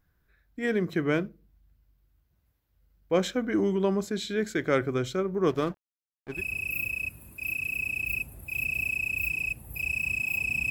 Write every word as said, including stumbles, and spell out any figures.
Diyelim ki ben başka bir uygulama seçeceksek arkadaşlar buradan